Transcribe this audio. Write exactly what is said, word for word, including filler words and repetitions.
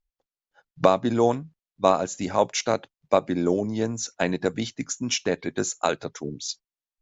Babylon war als die Hauptstadt Babyloniens eine der wichtigsten Städte des Altertums.